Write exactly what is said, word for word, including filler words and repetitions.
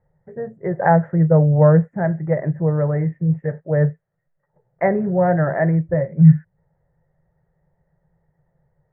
This is actually the worst time to get into a relationship with anyone or anything.